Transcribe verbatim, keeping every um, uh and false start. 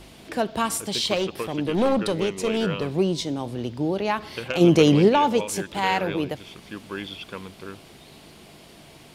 Pasta shape from the north of Italy, the region of Liguria, and they love it to pair with a few breezes coming through.